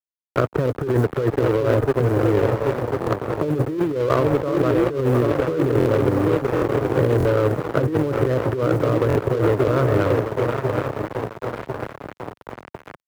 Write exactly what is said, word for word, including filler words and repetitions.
I'll kind of put it into place over the last twenty years. On the video, I'll start by showing you the plugin layout. And um, I didn't want you to have to go out and buy a bunch of plugins that I have.